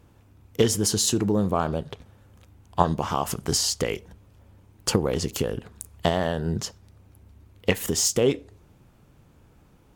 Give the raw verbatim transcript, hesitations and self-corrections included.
is this a suitable environment on behalf of the state to raise a kid? And if the state